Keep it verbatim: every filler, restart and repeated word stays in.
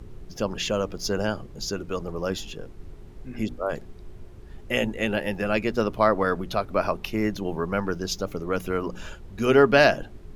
Just tell them to shut up and sit down instead of building a relationship. Mm-hmm. He's right. And, and and then I get to the part where we talk about how kids will remember this stuff for the rest of their life, good or bad.